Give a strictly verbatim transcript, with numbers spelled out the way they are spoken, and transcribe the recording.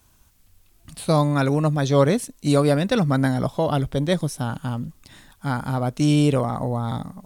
son algunos mayores y obviamente los mandan a los, a los pendejos a, a, a, a batir o a, o, a,